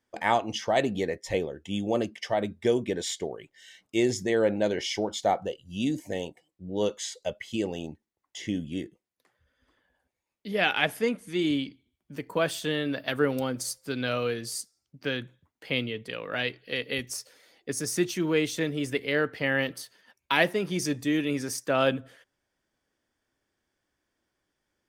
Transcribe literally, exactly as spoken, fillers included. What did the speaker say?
out and try to get a Taylor? Do you want to try to go get a Story? Is there another shortstop that you think looks appealing to you? Yeah, I think the the question that everyone wants to know is the Pena deal, right? It, it's it's a situation. He's the heir apparent. I think he's a dude and he's a stud